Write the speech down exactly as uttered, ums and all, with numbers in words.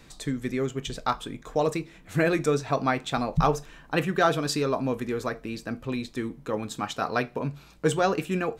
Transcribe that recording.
two videos, which is absolutely quality. It really does help my channel out. And if you guys want to see a lot more videos like these, then please do go and smash that like button. As well, if you know